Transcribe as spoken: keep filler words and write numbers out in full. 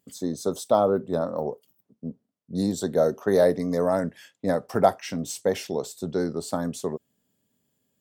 have started, you know, years ago creating their own, you know, production specialists to do the same sort of